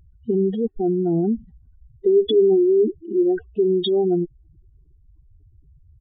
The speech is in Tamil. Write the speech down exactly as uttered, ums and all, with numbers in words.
என்று சொன்னான். தூற்றுமையை இறக்கின்றவன்